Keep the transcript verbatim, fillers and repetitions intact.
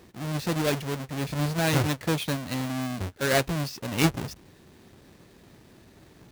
you said you like Jordan Peterson. He's not even a Christian, and or I think he's an atheist.